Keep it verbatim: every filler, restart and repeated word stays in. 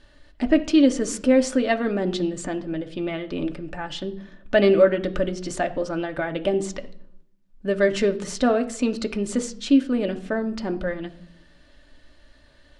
Epictetus has scarcely ever mentioned the sentiment of humanity and compassion, but in order to put his disciples on their guard against it. The virtue of the Stoics seems to consist chiefly in a firm temper and a